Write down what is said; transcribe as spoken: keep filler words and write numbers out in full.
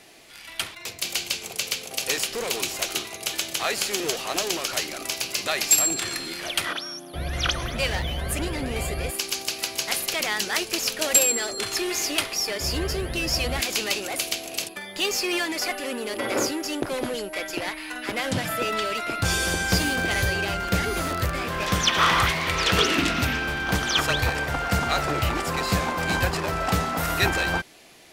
エストラゴン作哀愁の花馬海岸だいさんじゅうにかい。では次のニュースです。明日から毎年恒例の宇宙市役所新人研修が始まります。研修用のシャトルに乗った新人公務員たちは花馬星に降り立ち、市民からの依頼に何度も応えて。さて、悪の秘密結社イタチだが現在